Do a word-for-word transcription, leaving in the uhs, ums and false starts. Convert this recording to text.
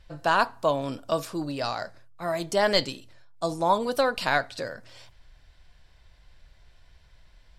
the backbone of who we are, our identity, along with our character.